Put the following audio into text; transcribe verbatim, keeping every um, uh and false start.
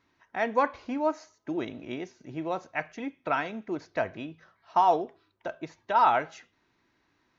And what he was doing is he was actually trying to study how the starch